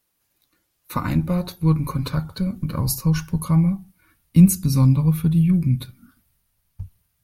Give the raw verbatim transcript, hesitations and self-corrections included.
Vereinbart wurden Kontakte und Austauschprogramme, insbesondere für die Jugend.